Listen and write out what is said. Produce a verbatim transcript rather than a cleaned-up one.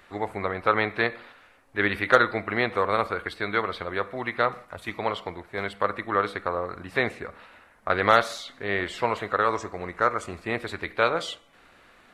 ocupa fundamentalmente de verificar el cumplimiento de la ordenanza de gestión de obras en la vía pública, así como las conducciones particulares de cada licencia. Además, eh, son los encargados de comunicar las incidencias detectadas